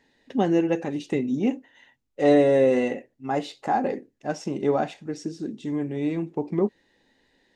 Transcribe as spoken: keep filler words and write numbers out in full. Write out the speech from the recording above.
muito maneiro da calistenia. É, mas, cara, assim, eu acho que eu preciso diminuir um pouco meu.